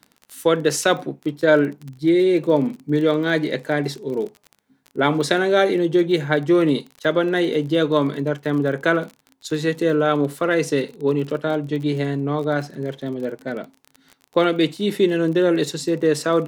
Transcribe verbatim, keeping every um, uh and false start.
fodde sappo piccal jeegom millionaji e kalis euro. Laamu Senegal ina jogi ha joni cabannayi e jeegom e nder temedere kala. Société laamu Français woni Total jogi hen nogas e nder temedere kala. Kono be ciifi nanodiral e société Saudi